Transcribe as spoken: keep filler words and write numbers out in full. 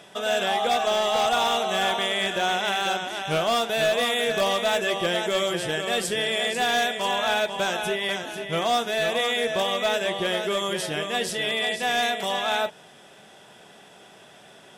باوران نمیدم عمری بود که گوش نشین محبتیم عمری بود که گوش نشین محبت